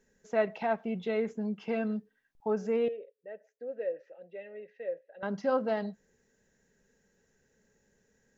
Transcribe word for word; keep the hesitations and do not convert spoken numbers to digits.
said, Kathy, Jason, Kim, Jose, let's do this on January fifth. And until then,